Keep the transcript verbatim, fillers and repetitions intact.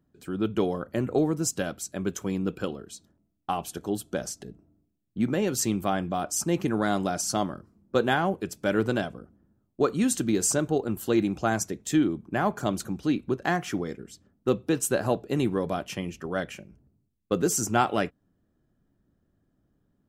through the door and over the steps and between the pillars. Obstacles bested. You may have seen Vinebot snaking around last summer, but now it's better than ever. What used to be a simple inflating plastic tube now comes complete with actuators, the bits that help any robot change direction. But this is not like